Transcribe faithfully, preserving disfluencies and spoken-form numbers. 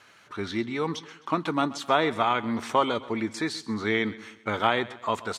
Präsidiums konnte man zwei Wagen voller Polizisten sehen, bereit, auf das